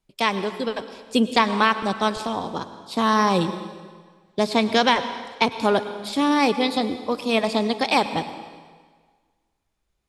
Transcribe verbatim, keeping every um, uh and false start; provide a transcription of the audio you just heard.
กันก็คือแบบจริงจังมากนะตอนสอบอ่ะใช่แล้วฉันก็แบบแอบทรใช่เพื่อนฉันโอเคแล้วฉันก็แอบแบบ